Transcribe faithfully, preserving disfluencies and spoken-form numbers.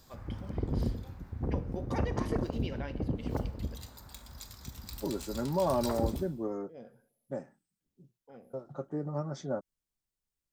でもお金稼ぐ意味がないですよね、正直。そうですよね。まああの全部ね、うん、家庭の話なん